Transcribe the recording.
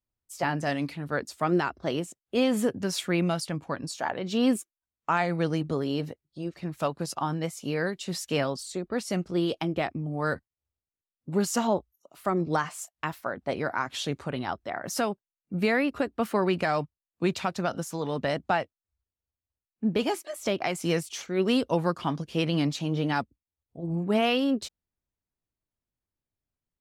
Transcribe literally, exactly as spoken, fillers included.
stands out and converts from that place is the three most important strategies I really believe you can focus on this year to scale super simply and get more results from less effort that you're actually putting out there. So very quick before we go, we talked about this a little bit, but the biggest mistake I see is truly overcomplicating and changing up way too